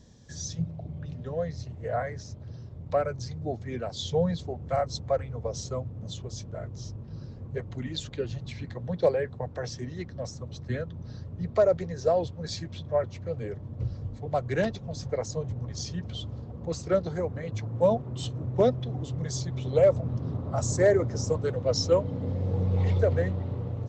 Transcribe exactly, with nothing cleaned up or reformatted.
cinco milhões de reais para desenvolver ações voltadas para a inovação nas suas cidades. É por isso que a gente fica muito alegre com a parceria que nós estamos tendo e parabenizar os municípios do Norte Pioneiro. Foi uma grande concentração de municípios, mostrando realmente o quanto, o quanto os municípios levam a sério a questão da inovação e também